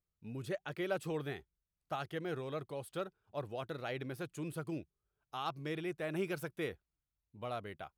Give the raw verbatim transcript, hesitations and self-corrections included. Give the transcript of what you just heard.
مجھے اکیلا چھوڑ دیں تاکہ میں رولر کوسٹر اور واٹر رائیڈ میں سے چن سکوں۔ آپ میرے لیے طے نہیں کر سکتے۔ (بڑا بیٹا)